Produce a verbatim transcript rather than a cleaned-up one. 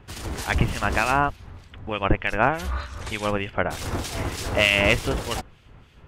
Aquí se me acaba, vuelvo a recargar y vuelvo a disparar. Eh, esto es por